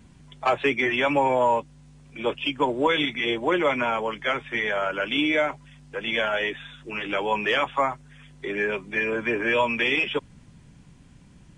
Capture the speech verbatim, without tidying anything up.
Hace que, digamos, los chicos vuel que vuelvan a volcarse a la liga. La liga es un eslabón de A F A, eh, de, de, desde donde ellos